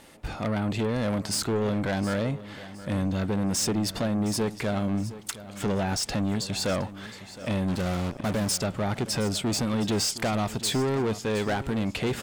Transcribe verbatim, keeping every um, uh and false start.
around here. I went to school in Grand Marais, and I've been in the cities playing music um, for the last ten years or so. And uh, my band Step Rockets has recently just got off a tour with a rapper named K